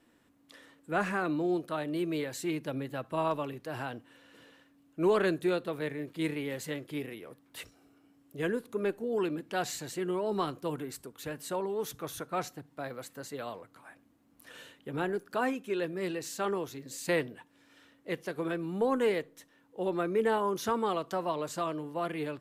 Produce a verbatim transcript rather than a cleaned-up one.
Vähän muuntain nimiä siitä, mitä Paavali tähän nuoren työtoverin kirjeeseen kirjoitti. Ja nyt kun me kuulimme tässä sinun oman todistuksen, että se on ollut uskossa kastepäivästäsi alkaen. Ja mä nyt kaikille meille sanoisin sen, että kun me monet olemme, minä olen samalla tavalla saanut varjeltua